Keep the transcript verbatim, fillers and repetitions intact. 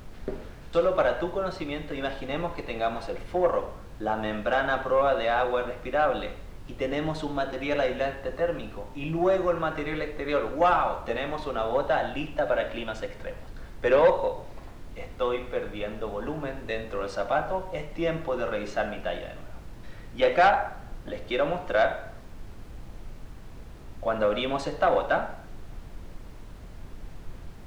Solo para tu conocimiento, imaginemos que tengamos el forro, la membrana a prueba de agua respirable, y tenemos un material aislante térmico, y luego el material exterior. ¡Wow! Tenemos una bota lista para climas extremos. Pero ojo, estoy perdiendo volumen dentro del zapato, es tiempo de revisar mi talla de nuevo. Y acá les quiero mostrar, cuando abrimos esta bota,